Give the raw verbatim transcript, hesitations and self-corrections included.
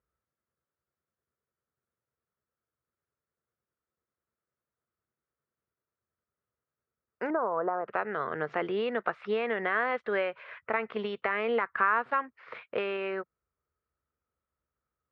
No, la verdad no, no salí, no paseé, no nada, estuve tranquilita en la casa. eh,